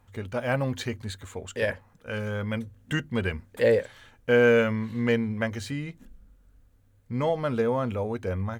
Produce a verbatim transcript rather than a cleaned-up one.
Der er nogle tekniske forskelle, ja. øh, men dyt med dem. Ja, ja. Øh, men man kan sige, når man laver en lov i Danmark,